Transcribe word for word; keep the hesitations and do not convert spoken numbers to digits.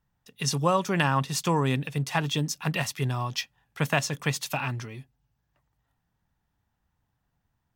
is a world-renowned historian of intelligence and espionage, Professor Christopher Andrew.